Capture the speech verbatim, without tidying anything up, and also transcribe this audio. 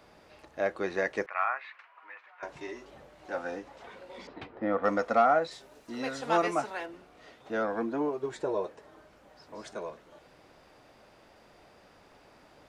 Eccoci aqui atrás, como este que está aqui, já veio. Tem o ramo atrás e como é que chamava esse ramo? Que é o ramo do, do estalote. O estalote.